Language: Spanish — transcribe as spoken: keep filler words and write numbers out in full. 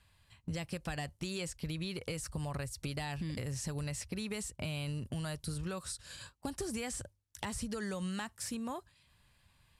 ya que para ti escribir es como respirar, mm. eh, según escribes en uno de tus blogs. ¿Cuántos días ha sido lo máximo